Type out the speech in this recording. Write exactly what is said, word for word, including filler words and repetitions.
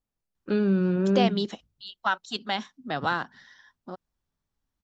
อืแต่มีม แผมีความคิดไหมแบบว่า